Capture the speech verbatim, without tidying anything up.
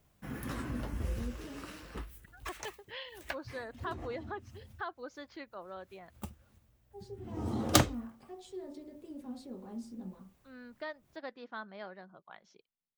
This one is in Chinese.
不是，他不要，他不是去狗肉店。但是他他去的这个地方是有关系的吗？嗯，跟这个地方没有任何关系。